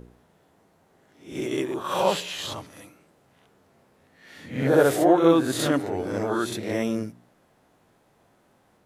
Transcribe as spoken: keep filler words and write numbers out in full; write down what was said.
It will cost you something. You've got to forego the temporal in order to gain